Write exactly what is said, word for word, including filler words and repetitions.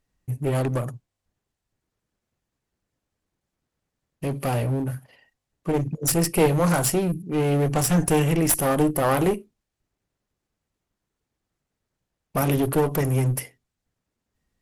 de Álvaro. Epa, de una. Pues entonces quedemos así. Eh, me pasa entonces el listado ahorita, ¿vale? Vale, yo quedo pendiente.